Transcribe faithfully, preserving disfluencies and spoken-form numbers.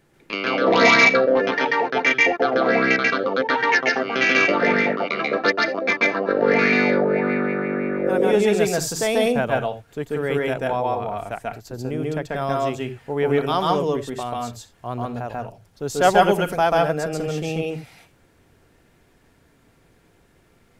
I'm using, using the sustain pedal, pedal to create, create that wah-wah effect. It's, it's a new technology where we have, we have an envelope response on the, on the pedal. pedal. So there's several, several different clavinets in the machine.